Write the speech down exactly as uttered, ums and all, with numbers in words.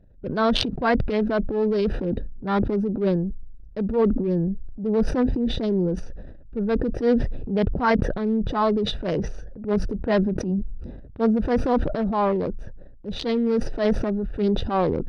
But now she quite gave up all effort. Now it was a grin, a broad grin. There was something shameless, provocative in that quite unchildish face. It was depravity. It was the face of a harlot, the shameless face of a French harlot.